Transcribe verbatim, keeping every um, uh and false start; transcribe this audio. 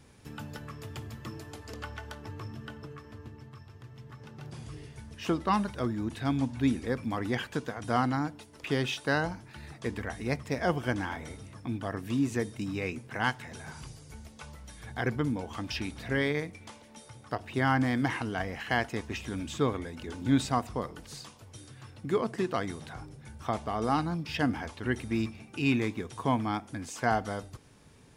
شلطانة أويوتها مضيلة بمريخة عدانة بيشتا إدرعيتها أفغناية مبر فيزا دياي براكلا أربمو خمشي تري طبيانة محلة يخاتي بشلم سغلة جو نيو ساوث ويلز جو أطلي طايوتها خاطالانا مشمهت ركبي إيلي جو كوما من سبب